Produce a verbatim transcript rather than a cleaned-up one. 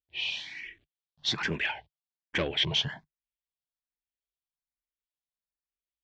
嘘，小声点，找我什么事？